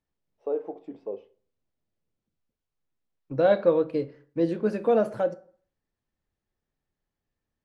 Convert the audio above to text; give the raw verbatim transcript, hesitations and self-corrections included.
Ça, il faut que tu le saches. D'accord, ok. Mais du coup, c'est quoi la stratégie?